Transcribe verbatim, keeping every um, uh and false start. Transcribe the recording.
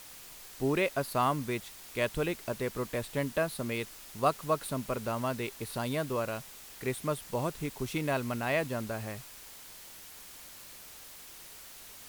ਪੂਰੇ ਅਸਾਮ ਵਿੱਚ ਕੈਥੋਲਿਕ ਅਤੇ ਪ੍ਰੋਟੈਸਟੈਂਟਾਂ ਸਮੇਤ ਵੱਖ ਵੱਖ ਸੰਪਰਦਾਵਾਂ ਦੇ ਈਸਾਈਆਂ ਦੁਆਰਾ ਕ੍ਰਿਸਮਸ ਬਹੁਤ ਹੀ ਖੁਸ਼ੀ ਨਾਲ ਮਨਾਇਆ ਜਾਂਦਾ ਹੈ।